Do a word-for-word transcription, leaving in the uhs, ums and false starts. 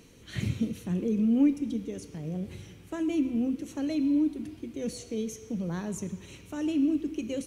Falei muito de Deus para ela. Falei muito, falei muito do que Deus fez com Lázaro. Falei muito do que Deus